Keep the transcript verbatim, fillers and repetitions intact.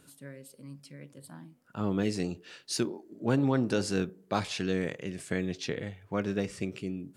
Stories in interior design. Oh, amazing. So when one does a bachelor in furniture, what are they thinking